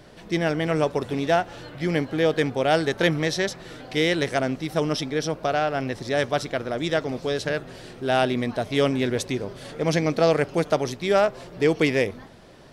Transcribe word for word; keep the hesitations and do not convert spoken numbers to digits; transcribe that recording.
Tienen al menos la oportunidad de un empleo temporal de tres meses que les garantiza unos ingresos para las necesidades básicas de la vida, como puede ser la alimentación y el vestido. Hemos encontrado respuesta positiva de U P YD.